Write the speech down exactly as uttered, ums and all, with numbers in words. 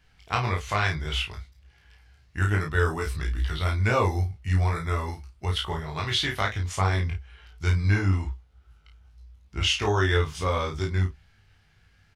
I'm going to find this one. You're going to bear with me because I know you want to know what's going on. Let me see if I can find the new, the story of uh, the new